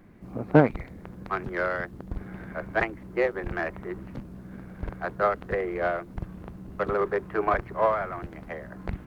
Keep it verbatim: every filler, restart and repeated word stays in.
Well, thank you. On your uh, Thanksgiving message, I thought they uh, put a little bit too much oil on your hair.